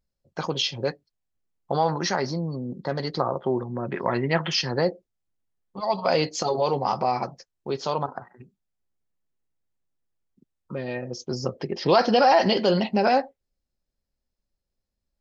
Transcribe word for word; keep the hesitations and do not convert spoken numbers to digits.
تاخد الشهادات. هما ما بيبقوش عايزين تامر يطلع على طول، هما بيبقوا عايزين ياخدوا الشهادات ويقعدوا بقى يتصوروا مع بعض ويتصوروا مع اهل. بس بالظبط كده، في الوقت ده بقى نقدر ان احنا بقى